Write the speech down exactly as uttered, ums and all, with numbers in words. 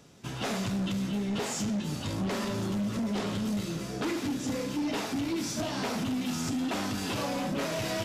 We can take it piece by piece.